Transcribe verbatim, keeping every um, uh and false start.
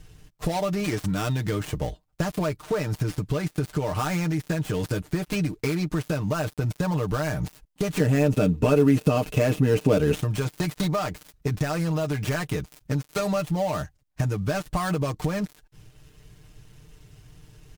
Quality is non-negotiable. That's why Quince is the place to score high-end essentials at fifty to eighty percent less than similar brands. Get your hands on buttery soft cashmere sweaters from just sixty bucks, Italian leather jackets, and so much more. And the best part about Quince?